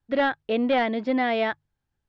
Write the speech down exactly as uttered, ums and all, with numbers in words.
രുദ്ര എന്റെ അനുജനായ